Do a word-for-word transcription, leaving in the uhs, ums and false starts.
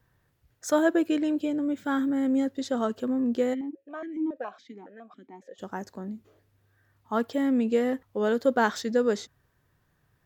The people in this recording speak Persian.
صاحب گلیم که اینو میفهمه میاد پیش حاکم و میگه من اینو بخشیدم، نمیخواد دستشو قطع کنی. حاکم میگه خب حالا تو بخشیده باشی